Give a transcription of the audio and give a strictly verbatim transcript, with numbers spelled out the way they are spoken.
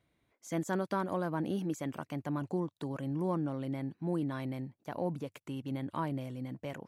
Sen sanotaan olevan ihmisen rakentaman kulttuurin luonnollinen, muinainen ja objektiivinen aineellinen perus.